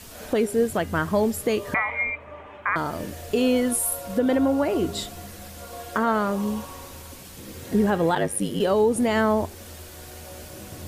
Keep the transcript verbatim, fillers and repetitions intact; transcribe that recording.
places like my home state um, is the minimum wage. Um, you have a lot of C E Os now